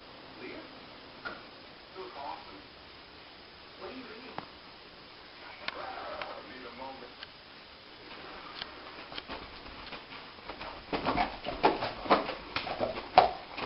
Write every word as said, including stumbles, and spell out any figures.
Leah? So awesome. What are you reading? Well, need a moment.